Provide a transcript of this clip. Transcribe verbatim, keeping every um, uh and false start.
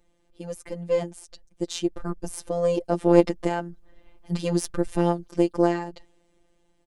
He was convinced that she purposefully avoided them, and he was profoundly glad.